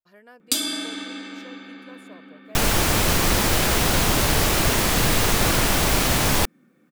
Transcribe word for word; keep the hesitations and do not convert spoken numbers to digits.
उदाहरणां दिवंक कठीण विशय कितलो सोंपो केला